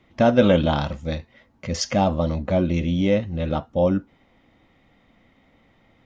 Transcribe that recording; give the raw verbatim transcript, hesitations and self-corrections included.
L'età delle larve, che scavano gallerie nella polpa